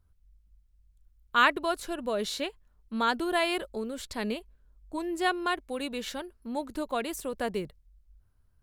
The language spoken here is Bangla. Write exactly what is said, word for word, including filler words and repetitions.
আট বছর বয়সে মাদুরাইয়ের অনুষ্ঠানে কূঞ্জাম্মার পরিবেশন মুগ্ধ করে শ্রোতাদের